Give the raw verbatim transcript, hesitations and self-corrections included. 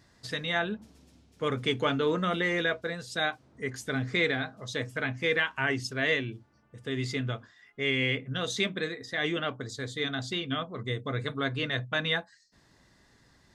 señal, porque cuando uno lee la prensa extranjera, o sea, extranjera a Israel, estoy diciendo, eh, no siempre hay una apreciación así, ¿no? Porque, por ejemplo, aquí en España